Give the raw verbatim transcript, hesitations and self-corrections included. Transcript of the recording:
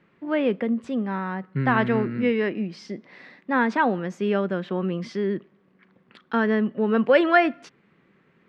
会不会也跟进啊？大家就跃跃欲试。嗯、那像我们 C E O 的说明是，呃，我们不会因为